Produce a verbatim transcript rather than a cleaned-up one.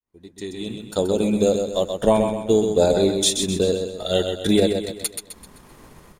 Mediterranean, covering the Otranto Barrage in the Adriatic.